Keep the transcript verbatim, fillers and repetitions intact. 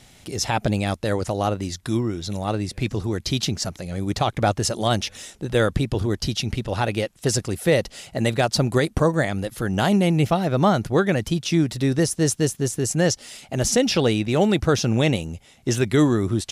is happening out there with a lot of these gurus and a lot of these people who are teaching something. I mean, we talked about this at lunch, that there are people who are teaching people how to get physically fit, and they've got some great program that for nine ninety-five a month, we're going to teach you to do this, this, this, this, this, and this. And essentially, the only person winning is the guru who's